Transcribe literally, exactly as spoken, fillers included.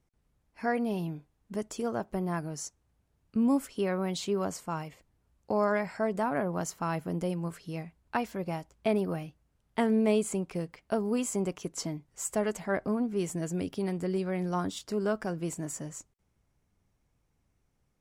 Her name, Bathilda Penagos, moved here when she was five. Or her daughter was five when they moved here. I forget. Anyway, amazing cook, a whiz in the kitchen, started her own business making and delivering lunch to local businesses.